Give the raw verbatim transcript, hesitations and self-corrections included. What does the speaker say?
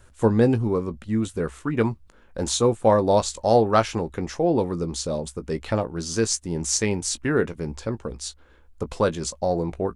for men who have abused their freedom and so far lost all rational control over themselves that they cannot resist the insane spirit of intemperance. The pledge is all important.